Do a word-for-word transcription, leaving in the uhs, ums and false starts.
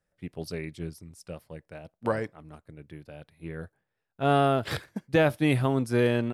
people's ages and stuff like that. Right. I'm not going to do that here. Uh, Daphne hones in